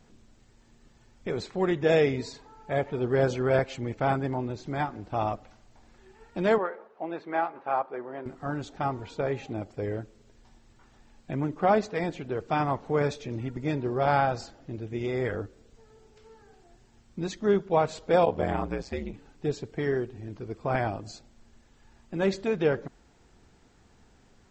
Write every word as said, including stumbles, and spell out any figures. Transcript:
It was forty days after the resurrection. We find them on this mountaintop. And they were on this mountaintop. They were in earnest conversation up there. And when Christ answered their final question, He began to rise into the air. And this group watched spellbound as He disappeared into the clouds. And they stood there